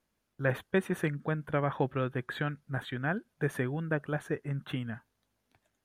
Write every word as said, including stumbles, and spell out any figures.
La especie se encuentra bajo protección nacional de segunda clase en China.